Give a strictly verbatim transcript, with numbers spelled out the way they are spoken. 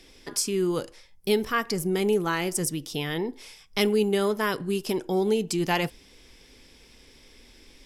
to impact as many lives as we can. And we know that we can only do that if